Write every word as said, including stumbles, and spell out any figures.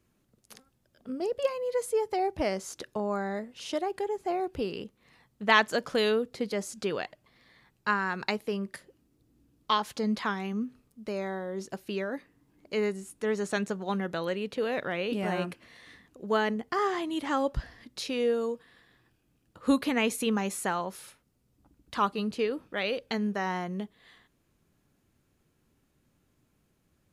maybe I need to see a therapist, or should I go to therapy? That's a clue to just do it. Um, I think oftentimes there's a fear. It is, there's a sense of vulnerability to it, right? Yeah. Like one, ah, I need help, to who can I see myself talking to, right? And then